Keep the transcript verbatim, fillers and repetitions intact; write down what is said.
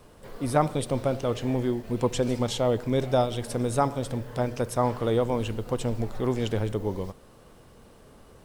I zamknąć tą pętlę, o czym mówił mój poprzednik marszałek Myrda, że chcemy zamknąć tą pętlę całą kolejową i żeby pociąg mógł również dojechać do Głogowa.